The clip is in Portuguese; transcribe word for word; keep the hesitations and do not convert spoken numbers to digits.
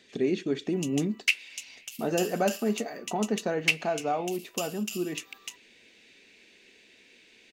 três, gostei muito. Mas é, é basicamente, conta a história de um casal, tipo, aventuras.